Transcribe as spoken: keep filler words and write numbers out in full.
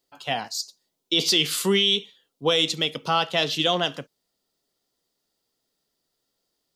podcast. It's a free way to make a podcast. You don't have to